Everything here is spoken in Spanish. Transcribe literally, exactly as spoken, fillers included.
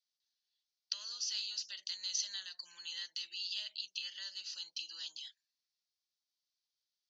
Todos ellos pertenecen a la Comunidad de Villa y Tierra de Fuentidueña.